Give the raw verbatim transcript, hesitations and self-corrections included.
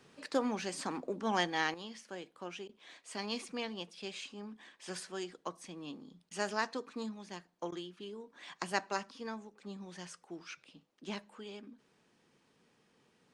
K tomu, že som ubolená nie v svojej koži, sa nesmierne teším zo svojich ocenení. Za zlatú knihu za Olíviu a za platinovú knihu za skúšky. Ďakujem.